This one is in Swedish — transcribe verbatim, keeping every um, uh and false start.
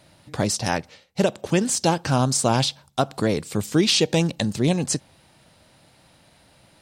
price tag. Hit up quince.com slash upgrade for free shipping and three hundred sixty.